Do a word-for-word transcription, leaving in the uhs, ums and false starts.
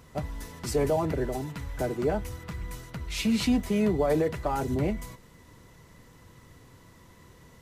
Z on red on कर दिया। शीशी थी वायलेट कार में,